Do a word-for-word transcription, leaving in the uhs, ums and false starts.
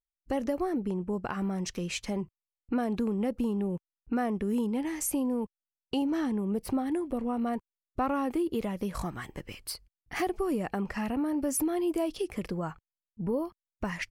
بەردەوام بین بۆ بە ئامانج گەیشتن، ماندوو نەبین و ماندووی نەناسین و ئیمان و متمان و بڕوامان بەڕادەی ئیرادەی خۆمان ببێت. هەر بۆیە ئەم کارەمان بە زمانی دایکی کردووە بۆ باش